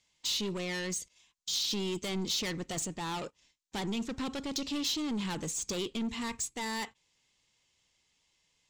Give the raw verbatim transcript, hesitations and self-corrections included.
she wears. She then shared with us about funding for public education and how the state impacts that.